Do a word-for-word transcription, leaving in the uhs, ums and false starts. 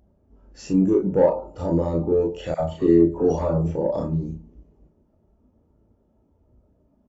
Sigurd bought tamago kake gohan for Ami.